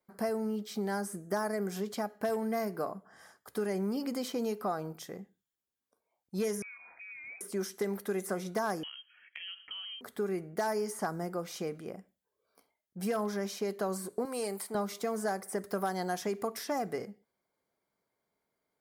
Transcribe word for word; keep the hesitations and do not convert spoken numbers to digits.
pełnić nas darem życia pełnego, które nigdy się nie kończy. Jezus jest już tym, który coś daje, który daje samego siebie. Wiąże się to z umiejętnością zaakceptowania naszej potrzeby.